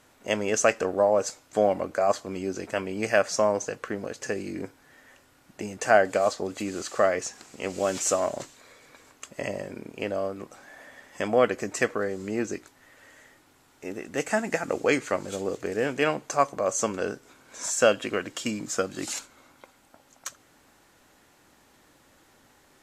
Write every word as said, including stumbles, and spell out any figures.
I mean, it's like the rawest form of gospel music. I mean, you have songs that pretty much tell you the entire gospel of Jesus Christ in one song. And, you know, and more the contemporary music, it, they kind of got away from it a little bit. They, they don't talk about some of the subject or the key subjects